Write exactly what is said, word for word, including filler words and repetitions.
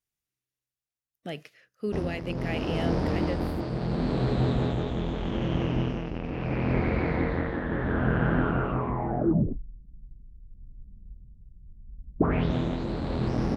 Like, who do I think I am kind of